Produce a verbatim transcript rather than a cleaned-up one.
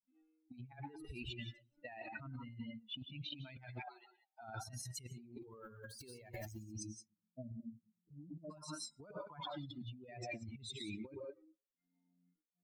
we have this patient that comes in, she thinks she might have gluten uh, sensitivity or celiac disease. Um, can you tell us, what questions would you ask in history? What